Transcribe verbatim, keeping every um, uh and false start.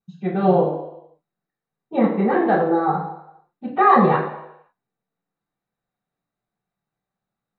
ですけど、いやってなんだろうな。ピターニャ。